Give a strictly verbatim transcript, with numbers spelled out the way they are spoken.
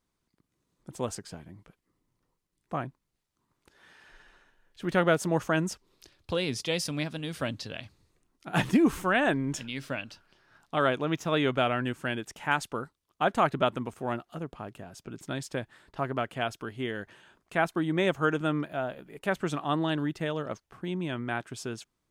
That's less exciting, but fine. Should we talk about some more friends? Please, Jason, we have a new friend today. A new friend? A new friend. All right, let me tell you about our new friend. It's Casper. I've talked about them before on other podcasts, but it's nice to talk about Casper here. Casper, you may have heard of them. Uh, Casper is an online retailer of premium mattresses